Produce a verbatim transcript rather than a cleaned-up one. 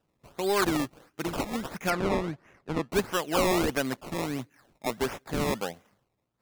authority, but he seems to come in in a different way than the king of this parable.